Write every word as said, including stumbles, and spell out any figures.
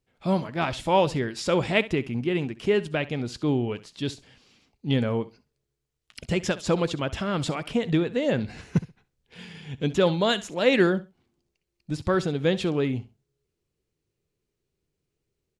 oh my gosh, fall's here. It's so hectic, and getting the kids back into school, it's just, you know, it takes up so much of my time, so I can't do it then. Until months later, this person eventually